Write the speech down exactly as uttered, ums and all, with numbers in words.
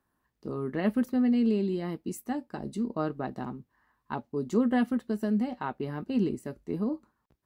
तो dry fruits में मैंने ले लिया है पिस्ता, काजू और बादाम। आपको जो ड्राई फ्रूट्स पसंद है आप यहाँ पे ले सकते हो।